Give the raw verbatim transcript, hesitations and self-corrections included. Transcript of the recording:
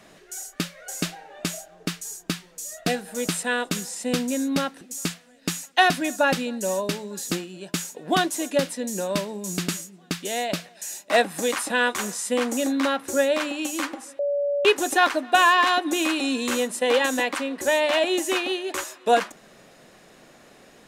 Every time I'm singing my, everybody knows me, want to get to know me, yeah. Every time I'm singing my praise, people talk about me and say I'm acting crazy, but